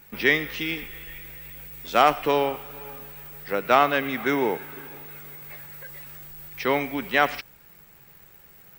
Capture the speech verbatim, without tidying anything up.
Dzięki za to, że dane mi było w ciągu dnia